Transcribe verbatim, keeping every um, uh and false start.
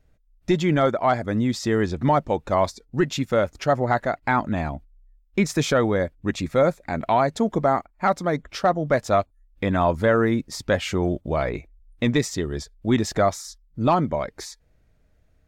Did you know that I have a new series of my podcast, Richie Firth Travel Hacker, out now? It's the show where Richie Firth and I talk about how to make travel better in our very special way. In this series, we discuss Lime bikes.